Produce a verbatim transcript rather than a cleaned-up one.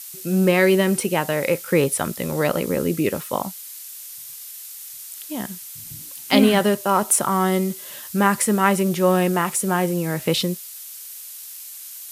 marry them together, it creates something really, really beautiful. Yeah. Any yeah. other thoughts on maximizing joy, maximizing your efficiency?